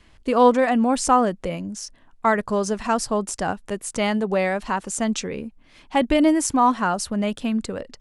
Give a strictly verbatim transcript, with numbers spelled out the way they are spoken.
The older and more solid things, articles of household stuff that stand the wear of half a century, had been in the small house when they came to it,